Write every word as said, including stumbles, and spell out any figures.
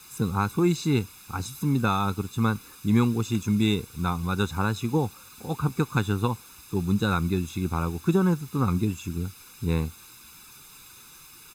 승. 아, 소희씨 아쉽습니다. 그렇지만 임용고시 준비 나, 마저 잘하시고 꼭 합격하셔서 또 문자 남겨주시길 바라고 그 전에도 또 남겨주시고요. 예.